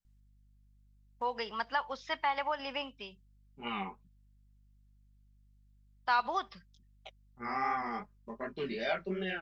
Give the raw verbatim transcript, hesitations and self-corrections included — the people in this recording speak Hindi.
हो गई मतलब उससे पहले वो लिविंग थी। हाँ। ताबूत। हाँ, पकड़ तो लिया यार तुमने।